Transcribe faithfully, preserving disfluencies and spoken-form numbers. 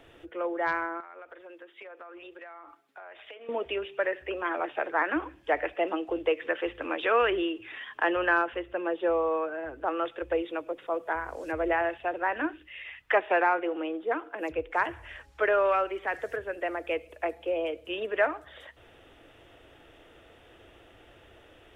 Inclourà la presentació del llibre eh, cent motius per estimar la sardana, ja que estem en context de festa major i en una festa major eh, del nostre país no pot faltar una ballada de sardanes, que serà el diumenge, en aquest cas, però el dissabte presentem aquest, aquest llibre